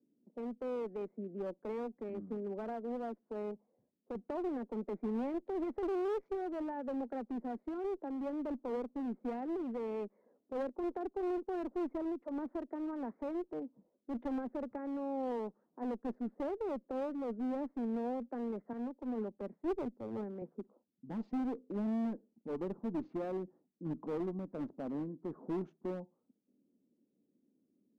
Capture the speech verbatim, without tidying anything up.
gente decidió. Creo que mm. sin lugar a dudas fue, fue todo un acontecimiento y es el inicio de la democratización también del Poder Judicial y de poder contar con un Poder Judicial mucho más cercano a la gente, mucho más cercano a lo que sucede todos los días y no tan lejano como lo percibe el pueblo de México. ¿Va a ser un Poder Judicial incólume, transparente, justo,